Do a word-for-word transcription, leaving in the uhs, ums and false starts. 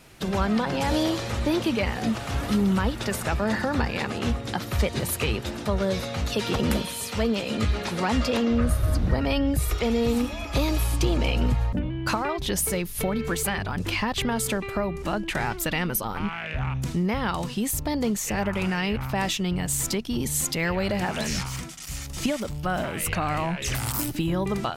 One Miami? Think again. You might discover her Miami, a fitnesscape full of kicking, swinging, grunting, swimming, spinning, and steaming. Carl just saved forty percent on Catchmaster Pro bug traps at Amazon. Now he's spending Saturday night fashioning a sticky stairway to heaven. Feel the buzz, Carl. Feel the buzz.